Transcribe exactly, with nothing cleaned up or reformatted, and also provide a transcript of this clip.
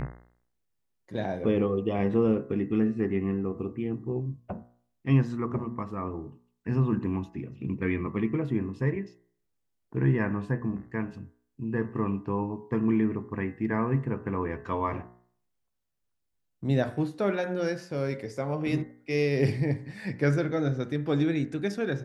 Claro. Pero ya eso de películas y series en el otro tiempo, en eso es lo que me he pasado esos últimos días, entre viendo películas y viendo series, pero ya no sé cómo que canso. De pronto tengo un libro por ahí tirado y creo que lo voy a acabar. Mira, justo hablando de eso y que estamos viendo qué, qué hacer con nuestro tiempo libre, ¿y tú qué sueles